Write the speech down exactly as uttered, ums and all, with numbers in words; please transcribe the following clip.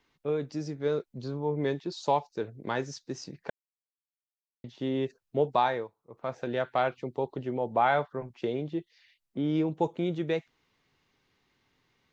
Hã, desenvel desenvolvimento de software, mais especificamente de mobile. Eu faço ali a parte um pouco de mobile, front-end e um pouquinho de back